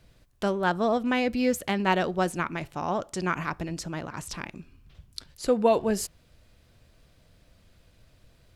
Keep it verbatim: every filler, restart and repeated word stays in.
the level of my abuse and that it was not my fault did not happen until my last time. So what was